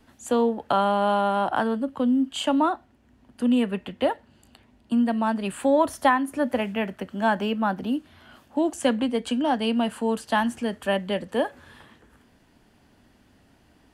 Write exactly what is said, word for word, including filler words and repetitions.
So அது வந்து கொஞ்சமாக துணியை விட்டுட்டு இந்த மாதிரி ஃபோர் ஸ்டாண்ட்ஸில் த்ரெட் எடுத்துக்கோங்க. அதே மாதிரி ஹூக்ஸ் எப்படி தைச்சிங்களோ அதே மாதிரி ஃபோர் ஸ்டாண்ட்ஸில் த்ரெட் எடுத்து